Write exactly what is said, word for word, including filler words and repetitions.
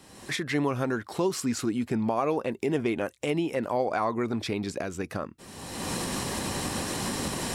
Structure Dream one hundred closely so that you can model and innovate on any and all algorithm changes as they come.